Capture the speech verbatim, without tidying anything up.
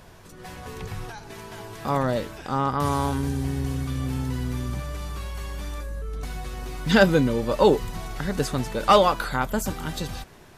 Alright, uh, um... the Nova. Oh, I heard this one's good. Oh, oh crap, that's an... I just...